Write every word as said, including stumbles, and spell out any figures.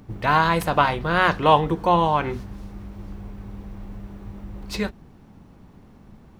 ได้สบายมากลองดูก่อนเชือก